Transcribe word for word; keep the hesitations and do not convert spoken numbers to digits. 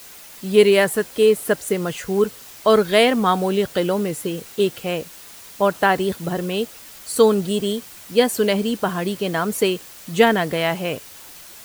ये रियासत के सबसे मशहूर और गैर मामूली किलों में से एक है और तारीख़ भर में सोनगिरी या सुनहरी पहाड़ी के नाम से जाना गया है।